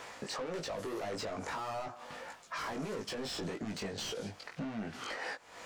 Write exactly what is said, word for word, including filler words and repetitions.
从一个角度来讲，他还没有真实的遇见神。嗯。